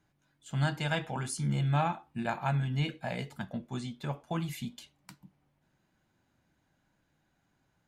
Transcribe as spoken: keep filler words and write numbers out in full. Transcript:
Son intérêt pour le cinéma l'a amené à être un compositeur prolifique.